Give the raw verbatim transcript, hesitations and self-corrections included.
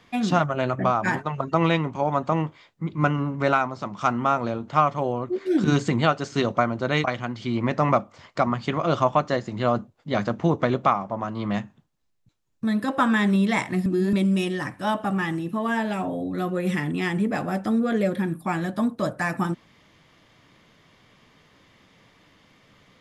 เร่งใช่มันเลยลำบากมันปฏิบัติต้องมันต้องเร่งเพราะว่ามันต้องมันเวลามันสำคัญมากเลยถ้าเราโทรอืมคือสิ่งที่เราจะสื่อออกไปมันจะได้ไปทันทีไม่ต้องแบบกลับมาคิดว่าเออเขาเข้าใจสิ่งที่เราอยากจะพูดไปหรือเปล่าประมาณนี้ไหมมันก็ประมาณนี้แหละนะคะมือเมนเมนหลักก็ประมาณนี้เพราะว่าเราเราบริหารงานที่แบบว่าต้องรวดเร็วทันควันแล้วต้องตรวจตาความ